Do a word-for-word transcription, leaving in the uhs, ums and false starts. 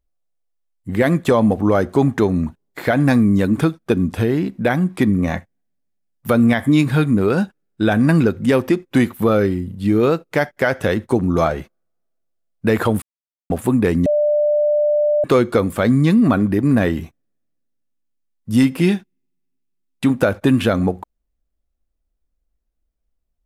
gán cho một loài côn trùng khả năng nhận thức tình thế đáng kinh ngạc. Và ngạc nhiên hơn nữa là năng lực giao tiếp tuyệt vời giữa các cá thể cùng loài. Đây không phải một vấn đề nhỏ. Tôi cần phải nhấn mạnh điểm này. Gì kia? Chúng ta tin rằng một